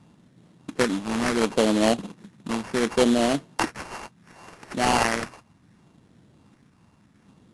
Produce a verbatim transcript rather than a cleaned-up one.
Putting another pin there. Make sure it's in there. Now